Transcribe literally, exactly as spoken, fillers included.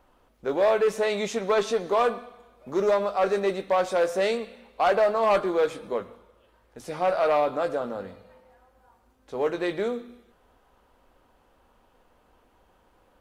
The world is saying you should worship God. Guru Arjan Dev Ji Pasha is saying, I don't know how to worship God. They say, Har arad na jana rahe. So what do they do?